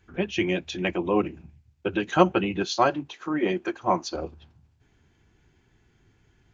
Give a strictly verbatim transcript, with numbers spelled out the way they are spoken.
pitching it to Nickelodeon, but the company decided to create the concept.